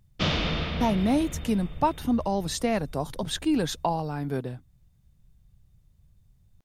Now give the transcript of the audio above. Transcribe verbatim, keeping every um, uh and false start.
By need kin in part fan de Alvestêdetocht op skilers ôflein wurde.